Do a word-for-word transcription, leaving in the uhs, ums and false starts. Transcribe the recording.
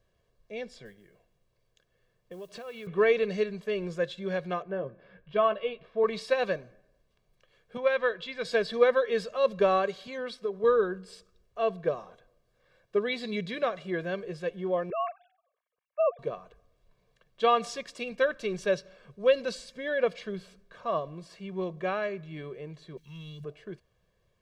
answer you, and will tell you great and hidden things that you have not known. John eight forty-seven. Whoever, Jesus says, whoever is of God hears the words of God. The reason you do not hear them is that you are not of God. John sixteen thirteen says, when the Spirit of truth comes, he will guide you into all the truth.